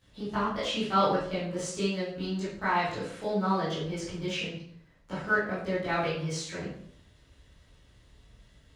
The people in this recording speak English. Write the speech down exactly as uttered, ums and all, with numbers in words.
He thought that she felt with him the sting of being deprived of full knowledge of his condition, the hurt of their doubting his strength.